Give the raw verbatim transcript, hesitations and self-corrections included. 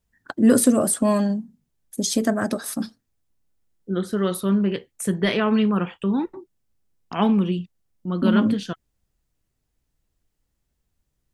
الأقصر وأسوان في الشتاء بقى تحفة. الأقصر وأسوان بجد تصدقي عمري ما رحتهم. عمري ما مم. جربتش.